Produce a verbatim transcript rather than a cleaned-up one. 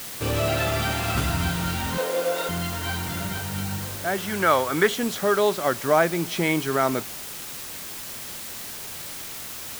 As you know, emissions hurdles are driving change around the